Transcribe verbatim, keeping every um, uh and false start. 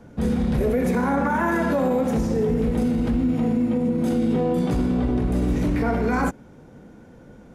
Every time I go to sleep, come last